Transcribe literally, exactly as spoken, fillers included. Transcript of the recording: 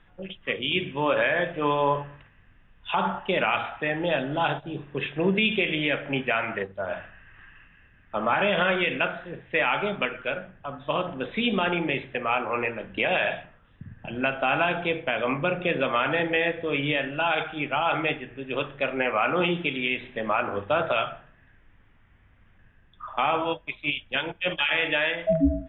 शहीद वो है जो हक के रास्ते में अल्लाह की खुशनुदी के लिए अपनी जान देता है। हमारे यहाँ ये लफ्ज़ इससे आगे बढ़कर अब बहुत वसी मानी में इस्तेमाल होने लग गया है। अल्लाह ताला के पैगंबर के ज़माने में तो ये अल्लाह की राह में जद्दोजहद करने वालों ही के लिए इस्तेमाल होता था, हाँ वो किसी जंग में मारे जाएं